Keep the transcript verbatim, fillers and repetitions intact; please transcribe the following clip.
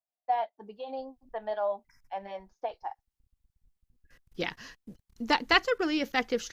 that the beginning, the middle, and then state test. Yeah, that that's a really effective